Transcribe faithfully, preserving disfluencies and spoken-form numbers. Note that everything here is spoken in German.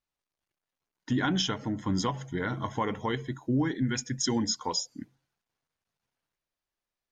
Die Anschaffung von Software erfordert häufig hohe Investitionskosten.